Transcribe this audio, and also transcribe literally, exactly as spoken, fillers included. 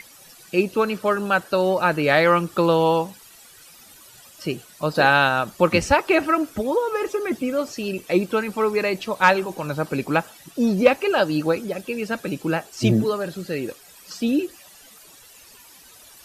A veinticuatro mató a The Iron Claw. Sí, o sea, sí. Porque Zac Efron pudo haberse metido si A veinticuatro hubiera hecho algo con esa película. Y ya que la vi, güey, ya que vi esa película, sí mm. pudo haber sucedido. Sí.